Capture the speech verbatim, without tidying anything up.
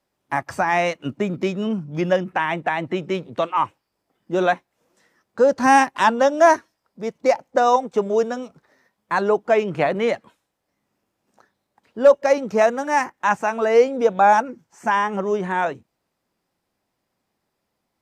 à sai tin tin vì nâng tài tài tin tin toàn ọ vô lại cứ tha à nâng á vì tẹt tông cho mùi nâng à lô cây khẽ nè lô cây khẽ nâng á à sang lấy việc bán sang rui hơi